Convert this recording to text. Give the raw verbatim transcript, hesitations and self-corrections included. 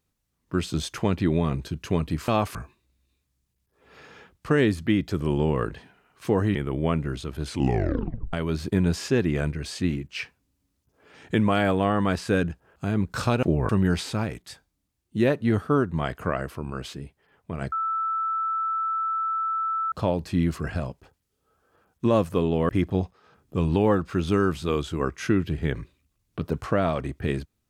verses twenty-one to twenty-five. Praise be to the Lord, for he the wonders of his Lord. I was in a city under siege. In my alarm I said, I am cut off from your sight. Yet you heard my cry for mercy when I called to you for help. Love the Lord, people. The Lord preserves those who are true to him, but the proud he pays